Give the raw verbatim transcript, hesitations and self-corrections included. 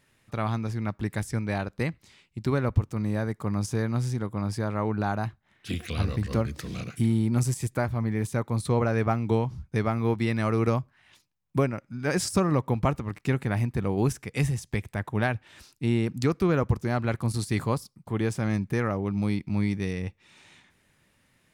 trabajando así una aplicación de arte y tuve la oportunidad de conocer, no sé si lo conocía, a Raúl Lara. Sí, claro, Raúlito Lara. Y no sé si está familiarizado con su obra de Van Gogh, de Van Gogh viene Oruro. Bueno, eso solo lo comparto porque quiero que la gente lo busque. Es espectacular. Y yo tuve la oportunidad de hablar con sus hijos. Curiosamente, Raúl muy, muy de...